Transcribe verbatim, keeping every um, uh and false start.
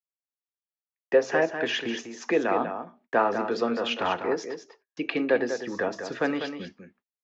Deshalb beschließt Scylla, da sie besonders stark ist, die Kinder des Judas zu vernichten.